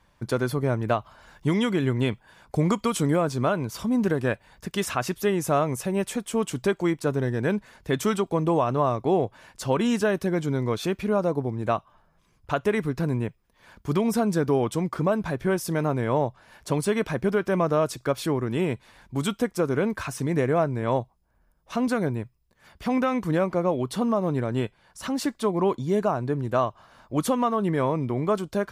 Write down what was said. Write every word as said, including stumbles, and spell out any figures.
문자들 소개합니다. 육육일육 님, 공급도 중요하지만 서민들에게, 특히 사십 세 이상 생애 최초 주택 구입자들에게는 대출 조건도 완화하고 저리이자 혜택을 주는 것이 필요하다고 봅니다. 배터리 불타는 님, 부동산 제도 좀 그만 발표했으면 하네요. 정책이 발표될 때마다 집값이 오르니 무주택자들은 가슴이 내려앉네요. 황정현님, 평당 분양가가 오천만 원이라니 상식적으로 이해가 안 됩니다. 오천만 원이면 농가주택